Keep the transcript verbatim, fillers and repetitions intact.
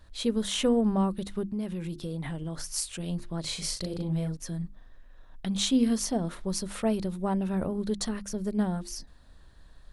She was sure Margaret would never regain her lost strength while she stayed in Milton, and she herself was afraid of one of her old attacks of the nerves.